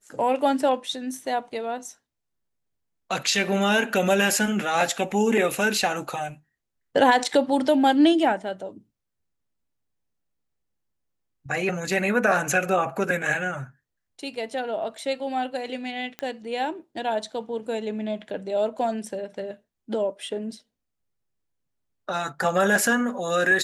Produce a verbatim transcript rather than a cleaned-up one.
और कौन से ऑप्शंस थे आपके पास? अक्षय कुमार, कमल हसन, राज कपूर या फिर शाहरुख खान। राज कपूर तो मर नहीं गया था तब। भाई ये मुझे नहीं पता, आंसर तो आपको देना है ना। ठीक है, चलो अक्षय कुमार को एलिमिनेट कर दिया, राज कपूर को एलिमिनेट कर दिया, और कौन से थे दो ऑप्शंस? अ, कमल हसन और